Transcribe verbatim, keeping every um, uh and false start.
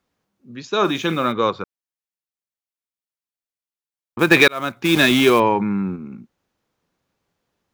Vi stavo dicendo una cosa. Sapete che la mattina io mh,